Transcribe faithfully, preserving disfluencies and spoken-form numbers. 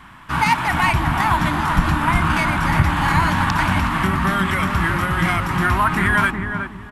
Doing very good. You're very happy. You're lucky to hear that.